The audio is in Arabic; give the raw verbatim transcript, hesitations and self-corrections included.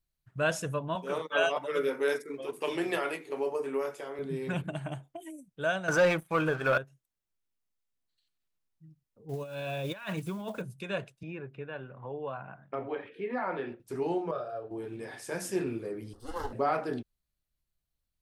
بس فالموقف يلا يا ده عمرو، ده باسم، طمني عليك يا بابا، دلوقتي عامل ايه؟ لا انا زي الفل دلوقتي. ويعني في مواقف كده كتير كده اللي هو. طب واحكي لي عن التروما والاحساس اللي بيجيلك بعد